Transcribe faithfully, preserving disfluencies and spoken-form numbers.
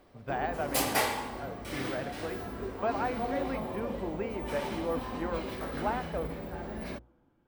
that, I mean, uh, theoretically, but I really do believe that your, your lack of